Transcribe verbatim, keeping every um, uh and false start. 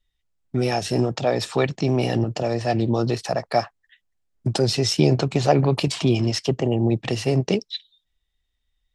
me hacen otra vez fuerte y me dan otra vez ánimos de estar acá. Entonces siento que es algo que tienes que tener muy presente